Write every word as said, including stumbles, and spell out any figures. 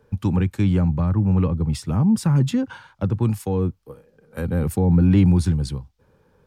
untuk mereka yang baru memeluk agama Islam sahaja ataupun for uh, for Malay Muslim as well?